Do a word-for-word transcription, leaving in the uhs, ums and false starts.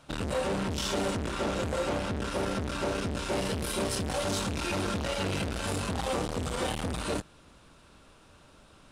If you touch me, baby, I'll